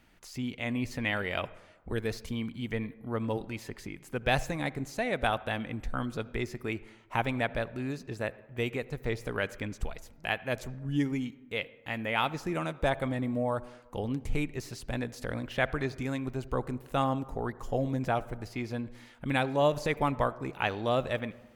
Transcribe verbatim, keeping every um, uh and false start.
see any scenario where this team even remotely succeeds. The best thing I can say about them in terms of basically having that bet lose is that they get to face the Redskins twice. That That's really it. And they obviously don't have Beckham anymore. Golden Tate is suspended. Sterling Shepard is dealing with his broken thumb. Corey Coleman's out for the season. I mean, I love Saquon Barkley. I love Evan